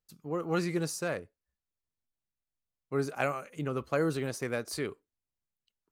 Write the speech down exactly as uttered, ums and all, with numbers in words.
What what is he gonna say? What is I don't you know, the players are gonna say that too.